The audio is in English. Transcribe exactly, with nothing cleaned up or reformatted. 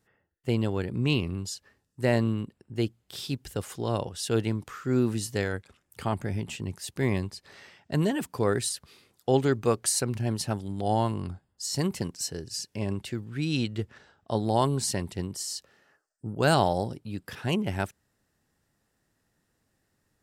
they know what it means, then they keep the flow. So it improves their comprehension experience. And then, of course, older books sometimes have long sentences. And to read a long sentence well, you kind of have